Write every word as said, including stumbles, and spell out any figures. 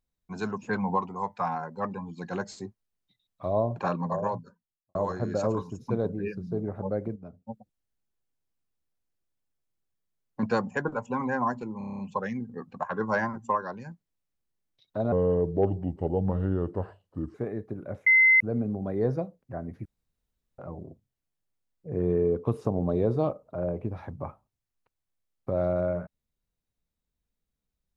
نزل له فيلم برضه اللي هو بتاع جاردن اوف ذا جالاكسي، اه بتاع المجرات ده. اه هو بحب قوي يسافر النجوم السلسله دي، السلسله دي بحبها جدا. الفضائيه. انت بتحب الافلام اللي هي نوعيه المصارعين، بتبقى حاببها يعني تتفرج عليها؟ انا آه برضو طالما هي تحت فئه الافلام المميزه، يعني في او آه، قصه مميزه، آه، اكيد احبها. ف